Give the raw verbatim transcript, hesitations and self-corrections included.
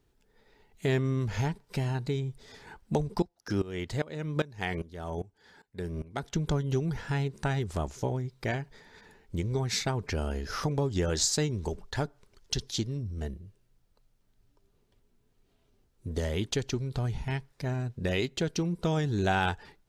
Em hát ca đi. Bông Cúc cười theo em bên hàng dậu. Đừng bắt chúng tôi nhúng hai tay vào vôi cát. Những ngôi sao trời không bao giờ xây ngục thất cho chính mình. Để cho chúng tôi hát ca, để cho chúng tôi là